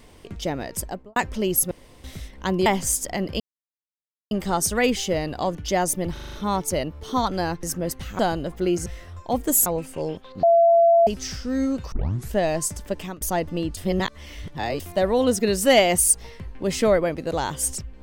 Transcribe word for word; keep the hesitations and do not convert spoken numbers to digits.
Jemmett, a black policeman, and the arrest and incarceration of Jasmine Hartin, partner, his most powerful son of Belize, of the powerful, a true first for Campside Mead. If they're all as good as this, we're sure it won't be the last.